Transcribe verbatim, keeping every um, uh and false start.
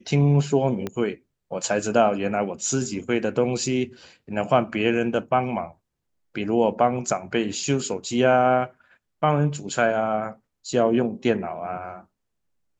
听说明会，我才知道原来我自己会的东西也能换别人的帮忙，比如我帮长辈修手机啊，帮人煮菜啊，教用电脑啊。